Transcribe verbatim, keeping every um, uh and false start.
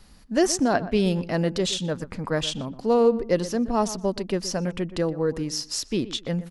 This not being an edition of the Congressional Globe, it is impossible to give Senator Dilworthy's speech in